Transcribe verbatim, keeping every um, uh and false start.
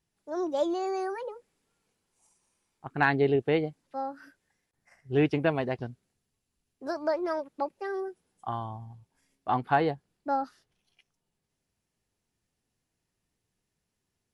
Không vậy lư lư mới đúng. Ở cái nào vậy lư pé vậy? Ờ. Lư chân tới mày đã cần. Lư bên nó bột trắng. Ờ. Bạn thấy vậy? Bò.